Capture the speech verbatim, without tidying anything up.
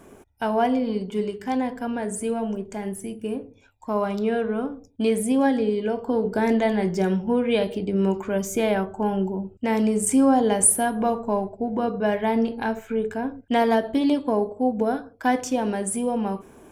Awali lilijulikana kama Ziwa Mwitanzige kwa Wanyoro, ni ziwa lililoko Uganda na Jamhuri ya Kidemokrasia ya Kongo, na ni ziwa la saba kwa ukubwa barani Afrika na la pili kwa ukubwa kati ya maziwa makubwa